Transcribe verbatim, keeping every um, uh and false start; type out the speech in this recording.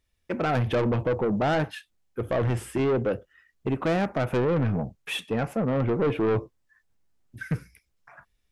Quebrar, a gente joga Mortal Kombat, eu falo, receba. Ele, qual é, rapaz? Eu falei, ô, meu irmão, tem essa não, jogo é jogo.